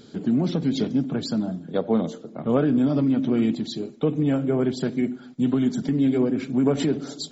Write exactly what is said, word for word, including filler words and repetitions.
Ты можешь отвечать? Нет, профессионально. Я понял, что это. Говори, не надо мне твои эти все. Тот мне говорит всякие небылицы, ты мне говоришь. Вы вообще...